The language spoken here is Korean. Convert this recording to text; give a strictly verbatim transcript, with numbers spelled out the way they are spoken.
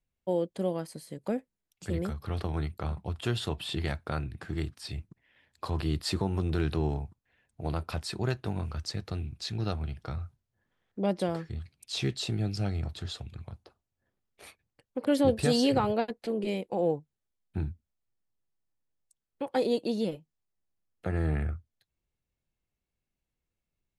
어, 들어갔었을걸? 그러니까 팀에? 그러다 보니까 어쩔 수 없이 약간 그게 있지. 거기 직원분들도 워낙 같이 오랫동안 같이 했던 친구다 보니까 좀 맞아. 그게 치우침 현상이 어쩔 수 없는 것 같다. 근데 그래서 제 이해가 피아스, 안 갔던 게, 어, 어, 음, 어, 아, 이, 이게. 아니, 아니, 아니.